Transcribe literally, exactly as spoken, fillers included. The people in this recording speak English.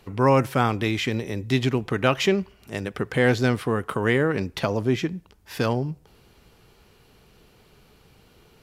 a broad foundation in digital production, and it prepares them for a career in television, film,